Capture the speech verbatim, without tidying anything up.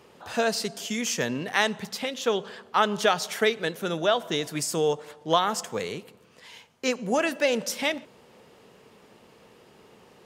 persecution and potential unjust treatment from the wealthy, as we saw last week, it would have been tempting